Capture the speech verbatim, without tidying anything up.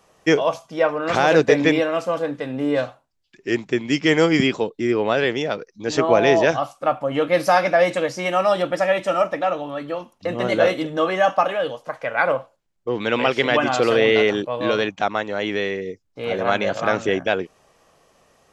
Hostia, pues no nos claro, hemos entendido, no nos hemos entendido. Entendí que no y dijo, y digo, madre mía, no sé no, cuál es ya. Ostras, pues yo pensaba que te había dicho que sí. No, no, yo pensaba que había dicho norte, claro. Como yo entendí no, que la... no miras para arriba, digo, ostras, qué raro. Uh, menos Pero mal que sí, me has bueno, dicho lo del, lo del tamaño ahí de sí, Alemania, grande, Francia grande. y tal.